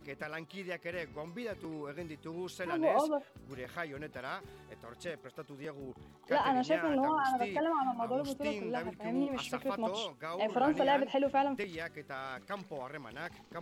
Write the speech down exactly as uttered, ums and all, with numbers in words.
eta lankideak ere gonbidatu egin ditugu zelanez, gure jai honetara, eta hortxe prestatu diegu Katerina eta Agustin dabilkigu azafato, gaur lanean, deiak eta kanpo harremanak.